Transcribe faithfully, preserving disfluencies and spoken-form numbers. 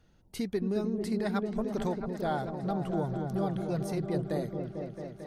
ที่เป็นเมืองที่ได้รับผลกระทบจากน้ำท่วมย้อนเขื่อนเซเปียนแตก